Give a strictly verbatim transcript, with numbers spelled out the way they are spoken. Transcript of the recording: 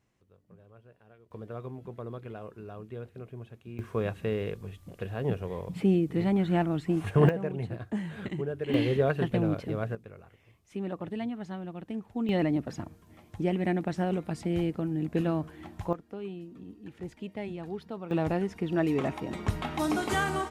Porque además, ahora comentaba con, con Paloma que la, la última vez que nos fuimos aquí fue hace pues, tres años o... Sí, tres años y algo, sí. Una eternidad. Una eternidad. Llevas el, pelo, llevas el pelo largo. Sí, me lo corté el año pasado, me lo corté en junio del año pasado. Ya el verano pasado lo pasé con el pelo corto y, y, y fresquita y a gusto, porque la verdad es que es una liberación. Cuando ya no